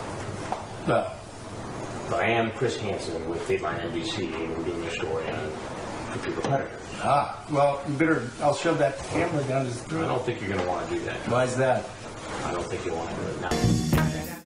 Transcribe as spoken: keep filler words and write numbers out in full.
Uh, I am Chris Hansen with Dateline N B C, and we're doing a story on computer predators. Ah, well, you better, I'll shove that camera down his throat. I don't think you're going to want to do that. Why is that? I don't think you'll want to do it now.